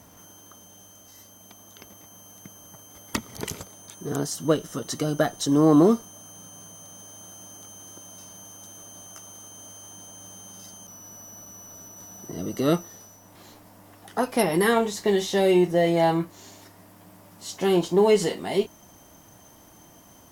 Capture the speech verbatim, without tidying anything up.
Now let's wait for it to go back to normal. There we go. Okay, now I'm just going to show you the um, strange noise it makes.